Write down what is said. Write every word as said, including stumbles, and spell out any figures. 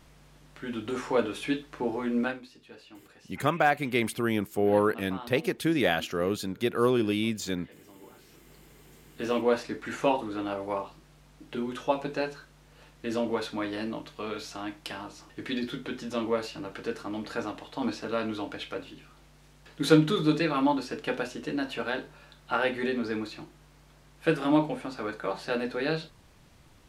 plus de deux fois de suite pour une même situation précise. You come back in games three and four and take it to the Astros and get early leads and les angoisses les plus fortes, vous en allez avoir deux ou trois peut-être. Les angoisses moyennes entre cinq, quinze. Et puis des toutes petites angoisses, il y en a peut-être un nombre très important, mais celles-là ne nous empêchent pas de vivre. Nous sommes tous dotés vraiment de cette capacité naturelle à réguler nos émotions. Faites vraiment confiance à votre corps, c'est un nettoyage